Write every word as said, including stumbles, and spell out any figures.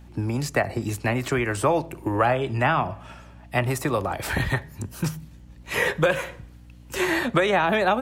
means that he is ninety-three years old right now, and he's still alive. but, but yeah, I mean, I was